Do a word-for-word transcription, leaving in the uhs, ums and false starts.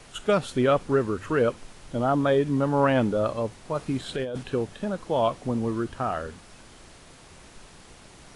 discussed the upriver trip, and I made memoranda of what he said till ten o'clock when we retired.